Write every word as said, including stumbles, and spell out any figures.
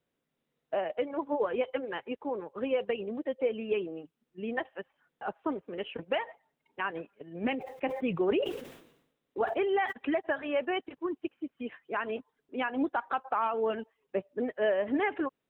انه هو يا اما يكونوا غيابين متتاليين لنفس الصنف من الشبان، يعني الميم كاتيجوري، والا ثلاثه غيابات يكون سكسيسيف، يعني يعني متقطعه. هنا في